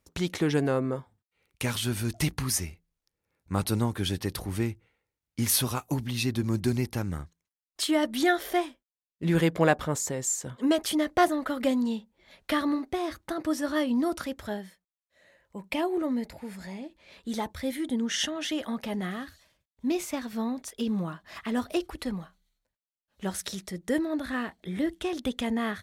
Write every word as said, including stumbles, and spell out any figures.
explique le jeune homme. Car je veux t'épouser. Maintenant que je t'ai trouvé, il sera obligé de me donner ta main. Tu as bien fait, lui répond la princesse. Mais tu n'as pas encore gagné, car mon père t'imposera une autre épreuve. Au cas où l'on me trouverait, il a prévu de nous changer en canards, mes servantes et moi. Alors écoute-moi. Lorsqu'il te demandera lequel des canards